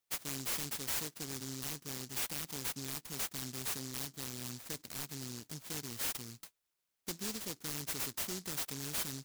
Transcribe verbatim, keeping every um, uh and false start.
from Central Circulating Library to Staples Marcos Foundation Library on Fifth Avenue and thirtieth Street. The beautiful branch is a true destination